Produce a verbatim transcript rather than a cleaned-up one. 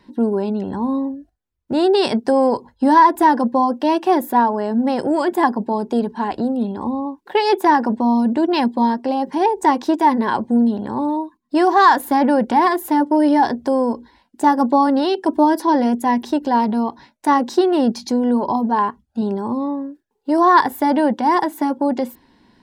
รูเวนี่ลอนี่นี่ตุยัวอาจากบอแก้แค่สาวเวเมอูอาจากบอตีดพาอีนี่ลอครีอาจากบอดูเนบัวแกลเพจากขี้จานาบุนี่ลอยูฮะเซดูเดเซบุยอตุจากบอนี้กบอชอเลจากขี้กลาดอจากขี้นี่จูลูอบานี่ลอยูฮะเซดูเดเซบุด